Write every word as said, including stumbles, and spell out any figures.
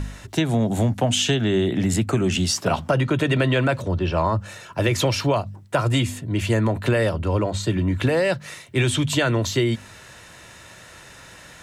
Vont, vont pencher les, les écologistes. Alors pas du côté d'Emmanuel Macron déjà, hein. Avec son choix tardif mais finalement clair de relancer le nucléaire et le soutien annoncé